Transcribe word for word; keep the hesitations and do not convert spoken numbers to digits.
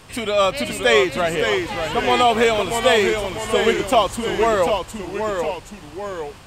to the uh, to the stage right here. Come on over here on the stage so we can talk to the world.